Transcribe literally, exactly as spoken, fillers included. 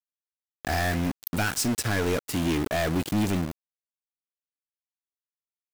Um, that's entirely up to you. Uh, we can even